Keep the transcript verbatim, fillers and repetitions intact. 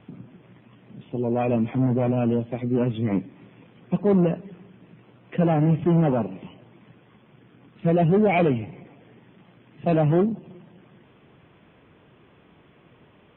صلى الله على محمد وعلى آله وصحبه أجمعين. أقول كلامي في نظر فله وعليه، فله